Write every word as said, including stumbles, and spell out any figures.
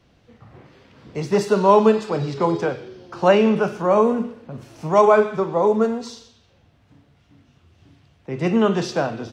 Is this the moment when he's going to claim the throne and throw out the Romans? They didn't understand, as